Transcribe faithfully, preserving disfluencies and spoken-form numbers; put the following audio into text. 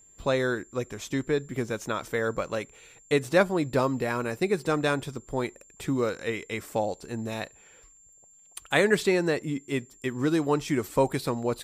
player, like they're stupid, because that's not fair, but like it's definitely dumbed down. I think it's dumbed down to the point to a, a, a fault, in that I understand that you, it it really wants you to focus on what's